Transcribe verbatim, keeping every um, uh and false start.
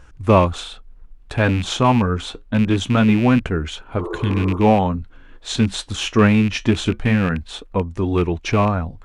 Thus, ten summers and as many winters have come and gone since the strange disappearance of the little child.